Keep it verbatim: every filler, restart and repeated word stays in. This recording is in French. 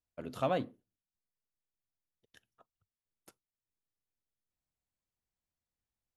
Bah, le travail.